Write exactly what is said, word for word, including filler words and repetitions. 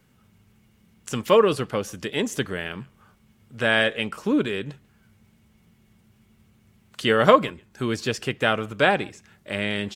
some photos were posted to Instagram that included Kiera Hogan, who was just kicked out of the Baddies. And